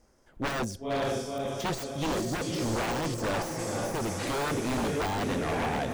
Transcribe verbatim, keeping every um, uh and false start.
was, was just, you know, what drives us for the good and the bad in our life.